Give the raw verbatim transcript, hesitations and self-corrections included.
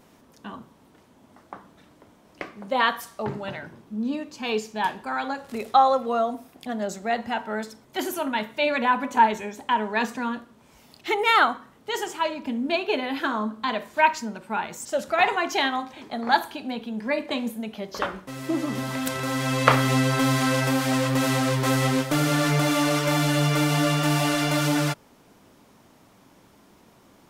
Oh. That's a winner. You taste that garlic, the olive oil, and those red peppers. This is one of my favorite appetizers at a restaurant. And now, this is how you can make it at home at a fraction of the price. Subscribe to my channel and let's keep making great things in the kitchen.